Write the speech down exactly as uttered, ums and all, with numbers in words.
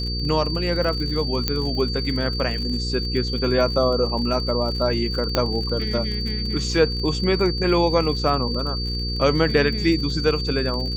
normally अगर आप किसी को बोलते तो वो बोलता कि मैं प्राइम मिनिस्टर के उसमें चले जाता और हमला करवाता, ये करता वो करता, उससे उसमें तो इतने लोगों का नुकसान होगा ना, और मैं डायरेक्टली दूसरी तरफ चले जाऊँ